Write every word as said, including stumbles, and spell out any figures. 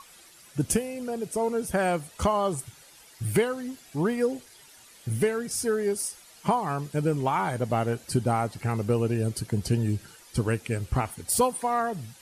The team and its owners have caused very real, very serious harm and then lied about it to dodge accountability and to continue to rake in profits. So far,